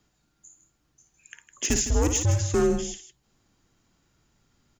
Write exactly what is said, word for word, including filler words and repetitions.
чесночный соус